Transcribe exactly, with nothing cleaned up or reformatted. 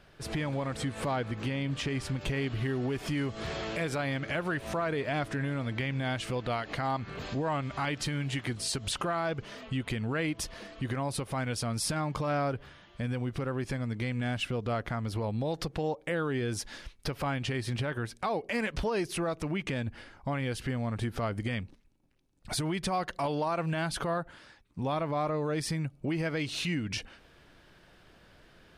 E S P N one oh two point five The Game. Chase McCabe here with you, as I am every Friday afternoon on the game nashville dot com. We're on iTunes. You can subscribe. You can rate. You can also find us on SoundCloud. And then we put everything on the game nashville dot com as well. Multiple areas to find Chasing Checkers. Oh, and it plays throughout the weekend on E S P N one oh two point five The Game. So we talk a lot of NASCAR, a lot of auto racing. We have a huge